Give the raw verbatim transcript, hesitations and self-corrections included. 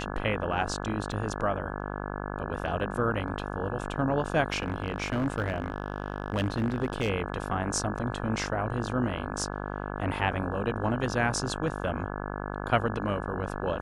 should pay the last dues to his brother, but without adverting to the little fraternal affection he had shown for him, went into the cave to find something to enshroud his remains, and having loaded one of his asses with them, covered them over with wood.